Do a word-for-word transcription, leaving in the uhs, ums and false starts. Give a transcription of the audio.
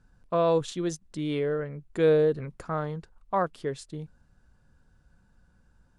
Oh, she was dear and good and kind, our Kirsty.